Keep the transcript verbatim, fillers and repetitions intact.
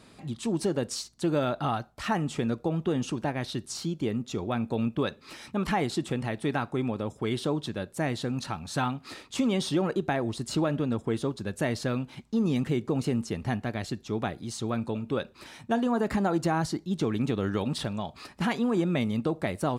已注册的这个呃碳权的公吨数大概是 七点九万公吨，那么它也是全台最大规模的回收纸的再生厂商，去年使用了一百五十七万吨的回收纸的再生，一年可以贡献减碳大概是九百一十万公吨。那另外再看到一家是一九零九的荣成哦，它因为也每年都改造